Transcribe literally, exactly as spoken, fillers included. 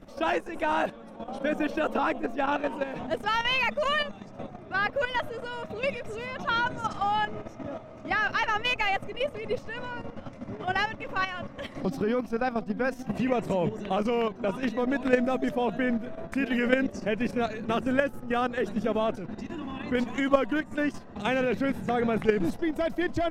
Scheißegal. Spezifischer Tag des Jahres, ey. Es war mega cool. War cool, dass wir so früh gebrüht haben und ja, einfach mega. Jetzt genießen wir die Stimmung und damit gefeiert. Unsere Jungs sind einfach die besten. Fiebertraum. Also, dass ich mal Mittelheim N A B V bin, Titel gewinnt, hätte ich nach den letzten Jahren echt nicht erwartet. Bin überglücklich. Einer der schönsten Tage meines Lebens. Wir spielen seit vier